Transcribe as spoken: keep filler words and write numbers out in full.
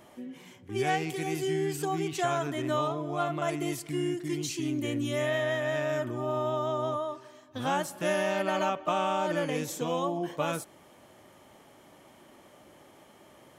Via Gesù, o Richard de noua, mai descu qu'un chin de nielo. Rastel a la pala le sopas.